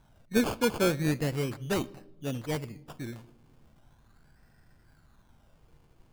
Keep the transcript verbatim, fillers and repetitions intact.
This tells you that there is weight when gathering food.